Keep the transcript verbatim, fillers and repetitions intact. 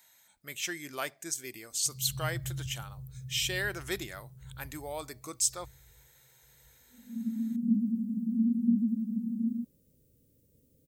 Make sure you like this video, subscribe to the channel, share the video, and do all the good stuff.